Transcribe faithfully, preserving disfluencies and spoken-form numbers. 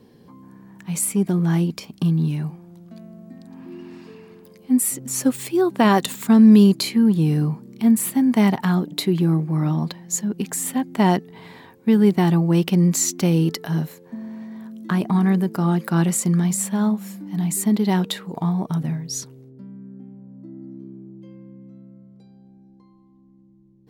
I see the light in you. And so feel that from me to you and send that out to your world. So accept that, really that awakened state of, I honor the God, Goddess in myself, and I send it out to all others.